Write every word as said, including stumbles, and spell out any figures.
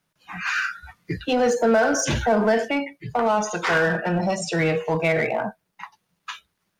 He was the most prolific philosopher in the history of Bulgaria.